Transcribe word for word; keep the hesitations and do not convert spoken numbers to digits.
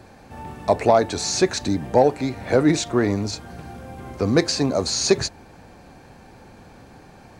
Applied to sixty bulky, heavy screens, the mixing of six